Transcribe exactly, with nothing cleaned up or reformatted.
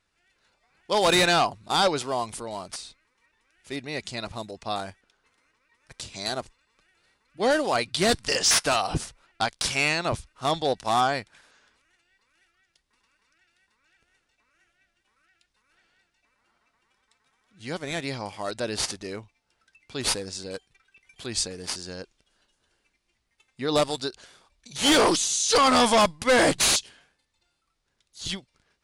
Well, what do you know? I was wrong for once. Feed me a can of humble pie. A can of... Where do I get this stuff? A can of humble pie? Do you have any idea how hard that is to do? Please say this is it. Please say this is it. Your level did... You son of a bitch! You...